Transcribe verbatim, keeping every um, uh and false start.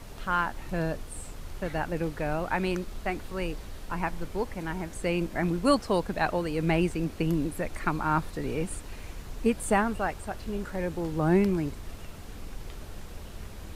heart hurts for that little girl. I mean, thankfully I have the book and I have seen, and we will talk about all the amazing things that come after this. It sounds like such an incredible lonely